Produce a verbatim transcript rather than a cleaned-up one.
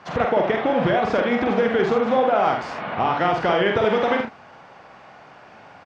Para qualquer conversa ali entre os defensores do Audax. Arrascaeta, levantamento.